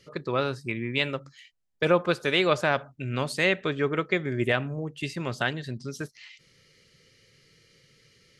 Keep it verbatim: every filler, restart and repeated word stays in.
que tú vas a seguir viviendo. Pero pues te digo, o sea, no sé, pues yo creo que viviría muchísimos años, entonces